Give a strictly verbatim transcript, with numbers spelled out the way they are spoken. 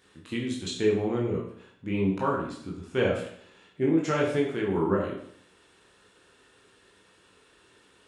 accused a stableman of being parties to the theft, in which I think they were right.